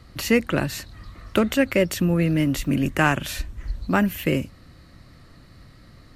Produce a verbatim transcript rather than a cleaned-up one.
segles, tots aquests moviments militars van fer